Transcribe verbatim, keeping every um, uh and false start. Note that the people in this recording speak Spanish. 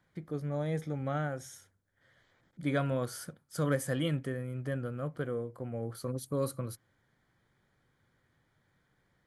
Gráficos no es lo más, digamos, sobresaliente de Nintendo, ¿no? Pero como son los juegos con los...